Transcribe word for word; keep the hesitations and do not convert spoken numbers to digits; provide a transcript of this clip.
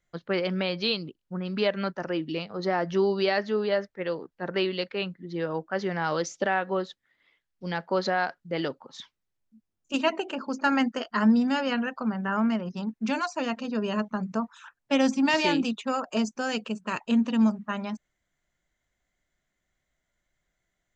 pues en Medellín, un invierno terrible, o sea, lluvias, lluvias, pero terrible que inclusive ha ocasionado estragos, una cosa de locos. Fíjate que justamente a mí me habían recomendado Medellín. Yo no sabía que lloviera tanto, pero sí me habían Sí, dicho esto de que está entre montañas.